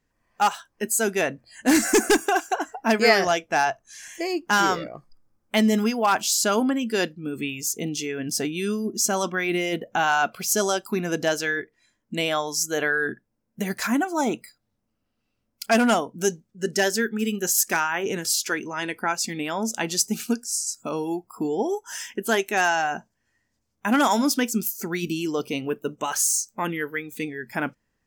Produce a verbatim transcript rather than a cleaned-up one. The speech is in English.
Ah, oh, it's so good. I really yeah. like that. Thank um, you. And then we watched so many good movies in June. So you celebrated uh, Priscilla, Queen of the Desert, Nails that are, they're kind of like, I don't know, the, the desert meeting the sky in a straight line across your nails. I just think looks so cool. It's like, uh, I don't know, almost makes them three D looking with the bus on your ring finger kind of